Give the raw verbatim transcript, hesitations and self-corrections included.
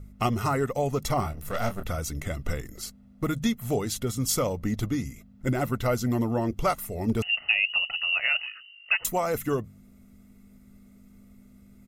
I'm hired all the time for advertising campaigns, but a deep voice doesn't sell B two B, and advertising on the wrong platform doesn't. That's why if you're a